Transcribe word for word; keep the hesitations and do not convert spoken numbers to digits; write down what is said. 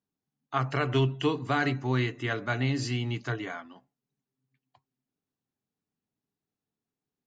Ha tradotto vari poeti albanesi in italiano.